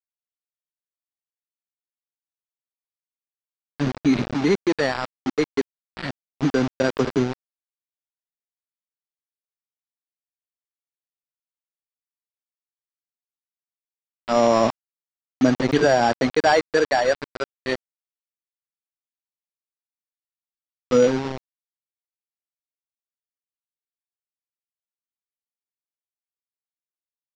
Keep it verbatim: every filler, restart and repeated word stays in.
ليه كده يا عم؟ ليه كده؟ ده انت كنت اه ما انت كده عشان كده عايز ترجع ايام المدرسة. ايه؟